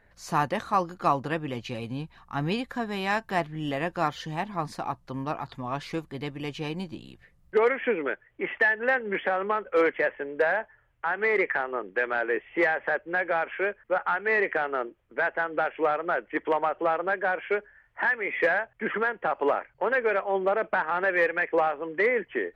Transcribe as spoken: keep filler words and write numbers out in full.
sadə xalqı qaldıra biləcəyini, Amerika və ya qərblilərə qarşı hər hansı addımlar atmağa şövq edə biləcəyini deyib. Görürsünüzmü? İstənilən müsəlman ölkəsində Amerikanın deməli siyasətinə qarşı və Amerikanın vətəndaşlarına, diplomatlarına qarşı həmişə düşmən tapılar. Ona görə onlara bəhanə vermək lazım deyil ki,